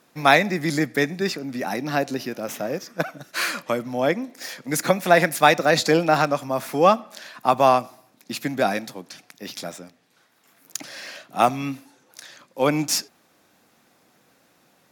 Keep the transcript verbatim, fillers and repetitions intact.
Gemeinde, wie lebendig und wie einheitlich ihr da seid heute Morgen. Und es kommt vielleicht an zwei, drei Stellen nachher nochmal vor, aber ich bin beeindruckt. Echt klasse. Ähm, und